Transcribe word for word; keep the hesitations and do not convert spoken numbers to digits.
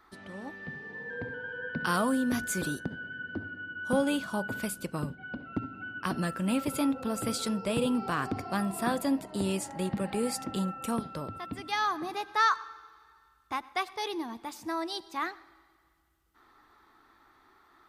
Aoi Matsuri Holy Hawk Festival, a magnificent procession dating back one thousand years reproduced in Kyoto. 卒業おめでとう。たった一人の私のお兄ちゃん。